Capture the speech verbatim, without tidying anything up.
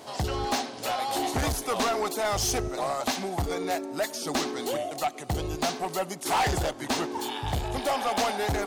Instagram with town shipping, uh, smoother than that lecture whipping, with the racket bending and Pirelli tires that be gripping. Sometimes I wonder if